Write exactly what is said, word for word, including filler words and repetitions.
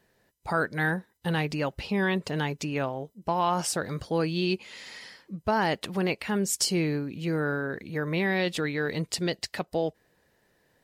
partner, an ideal parent, an ideal boss or employee. But when it comes to your your marriage or your intimate couple,